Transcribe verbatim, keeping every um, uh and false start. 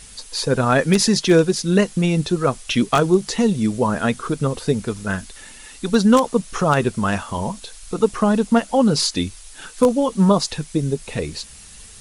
said I. "Missus Jervis, let me interrupt you. I will tell you why I could not think of that. It was not the pride of my heart, but the pride of my honesty. For what must have been the case?